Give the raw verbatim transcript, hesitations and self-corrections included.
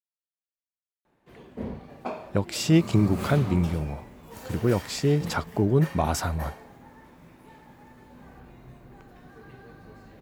역시 김국한, 민경호, 그리고 역시 작곡은 마상원.